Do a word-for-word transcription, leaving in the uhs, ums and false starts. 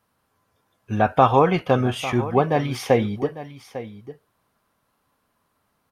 La parole est à Monsieur Boinali Saïd.